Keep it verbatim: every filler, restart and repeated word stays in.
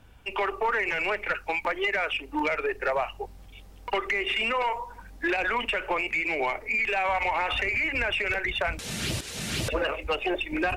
incorporen a nuestras compañeras a su lugar de trabajo, porque si no, la lucha continúa y la vamos a seguir nacionalizando. Una situación similar